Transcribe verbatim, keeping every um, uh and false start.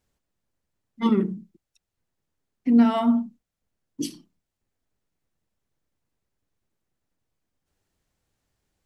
Hm, genau. Ich